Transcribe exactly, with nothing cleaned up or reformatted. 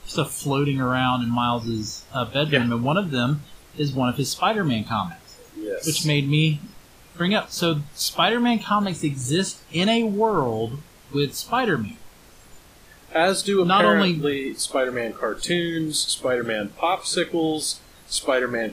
stuff floating around in Miles's uh, bedroom, yeah. and one of them is one of his Spider-Man comics, yes. which made me bring up. So Spider-Man comics exist in a world with Spider-Man. As do Not apparently only Spider-Man cartoons, Spider-Man popsicles, Spider-Man